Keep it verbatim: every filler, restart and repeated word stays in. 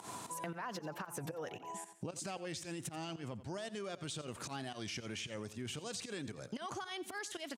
Imagine the possibilities. Let's not waste any time. We have a brand new episode of Klein Alley Show to share with you, so let's get into it. No, Klein, first we have to